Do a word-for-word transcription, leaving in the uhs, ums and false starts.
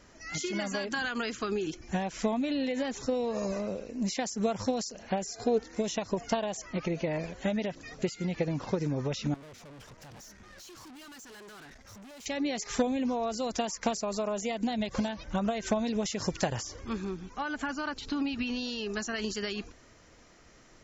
چی نظر دارم روی فامیل؟ فامیل لذت خو نشست برخواست از خود باشه خوبتر است اگه که همین پیش بینی کردیم خودی ما باشیم فامیل خوبتر است. چی خوبی‌ها مثلا داره؟ خوبی‌هاش همین است که فامیل ما آزاد است، کس آزار و اذیت نمیکنه، همراه فامیل باشه خوبتر است. حالا فضا را چطور می‌بینی مثلا اینجا